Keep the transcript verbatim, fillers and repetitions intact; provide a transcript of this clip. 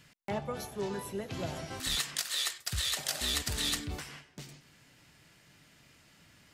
Airbrush Flawless Lip Love.